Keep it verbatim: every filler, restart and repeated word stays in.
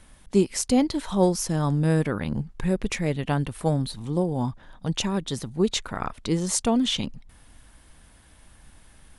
The extent of wholesale murdering perpetrated under forms of law on charges of witchcraft is astonishing.